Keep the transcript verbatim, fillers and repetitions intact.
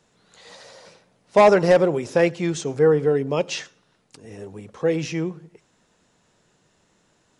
Father in heaven, we thank you so very, very much, and we praise you